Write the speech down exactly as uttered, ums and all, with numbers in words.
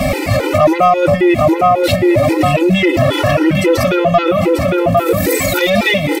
అమరావతి అమరావతి అవన్నీ చూస్తూనే ఉన్నారు చూస్తూనే ఉన్నారు అవన్నీ